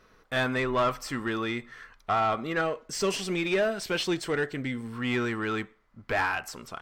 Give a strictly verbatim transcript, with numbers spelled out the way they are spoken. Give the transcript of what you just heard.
And they love to really, um, you know, social media, especially Twitter, can be really, really bad sometimes.